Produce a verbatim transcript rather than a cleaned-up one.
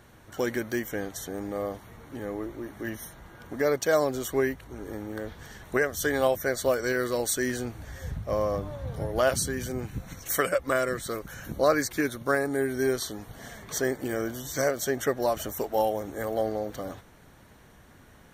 play good defense, and uh, you know we, we, we've we got a challenge this week, and, and you know we haven't seen an offense like theirs all season, uh, or last season for that matter. So a lot of these kids are brand new to this, and seen, you know they just haven't seen triple option football in, in a long, long time.